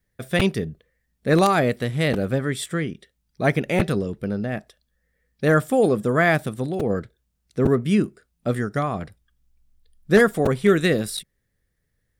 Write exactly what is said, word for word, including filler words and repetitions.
have fainted. They lie at the head of every street, like an antelope in a net. They are full of the wrath of the Lord, the rebuke of your God. Therefore hear this,